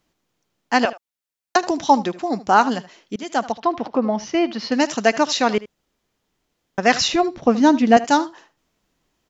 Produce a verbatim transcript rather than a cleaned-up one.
Alors, pour bien comprendre de quoi on parle, il est important pour commencer de se mettre d'accord sur les... La version provient du latin